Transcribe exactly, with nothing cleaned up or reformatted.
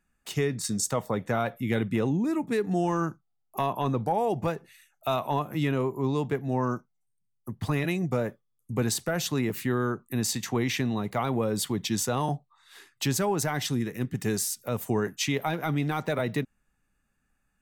kids and stuff like that, you got to be a little bit more uh, on the ball, but uh, on, you know, a little bit more planning. But but especially if you're in a situation like I was with Giselle, Giselle was actually the impetus uh, for it. She, I, I mean, not that I didn't